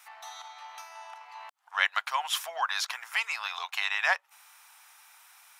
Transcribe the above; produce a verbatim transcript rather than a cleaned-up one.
Red McCombs Ford is conveniently located at